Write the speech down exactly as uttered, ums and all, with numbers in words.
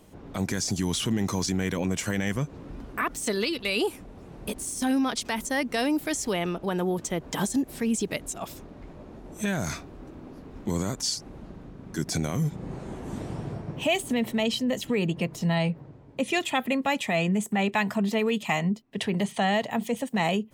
I'm guessing your swimming cozy made it on the train, Ava? Absolutely. It's so much better going for a swim when the water doesn't freeze your bits off. Yeah. Well, that's good to know. Here's some information that's really good to know. If you're travelling by train this May bank holiday weekend, between the third and fifth of May,